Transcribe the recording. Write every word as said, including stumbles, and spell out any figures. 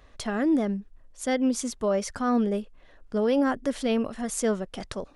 "Turn them," said Missus Boyce calmly, blowing out the flame of her silver kettle.